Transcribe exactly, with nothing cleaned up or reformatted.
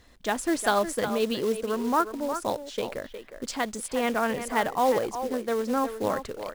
Jess herself said maybe it was the remarkable salt shaker, which had to stand on its head always because there was no floor to it.